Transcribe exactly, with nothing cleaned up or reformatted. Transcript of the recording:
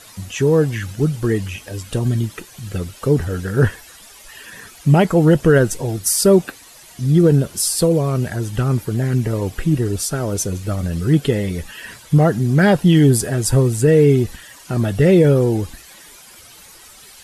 George Woodbridge as Dominique the Goatherder, Michael Ripper as Old Soak, Ewan Solon as Don Fernando, Peter Salas as Don Enrique, Martin Matthews as Jose Amadeo,